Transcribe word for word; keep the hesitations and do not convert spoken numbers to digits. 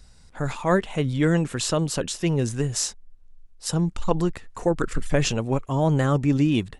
Her heart had yearned for some such thing as this, some public corporate profession of what all now believed.